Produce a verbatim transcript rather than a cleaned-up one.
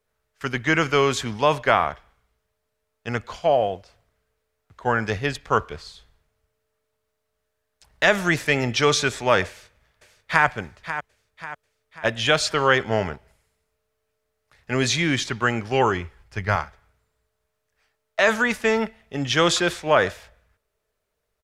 for the good of those who love God and are called according to his purpose. Everything in Joseph's life happened at just the right moment, and was used to bring glory to God. Everything in Joseph's life